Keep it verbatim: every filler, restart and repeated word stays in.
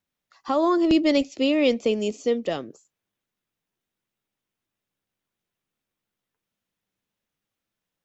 How long have you been experiencing these symptoms?